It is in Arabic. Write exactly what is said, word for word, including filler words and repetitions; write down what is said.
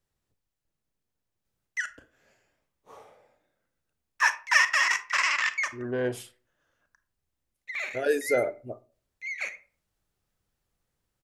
ماشي. عايزة.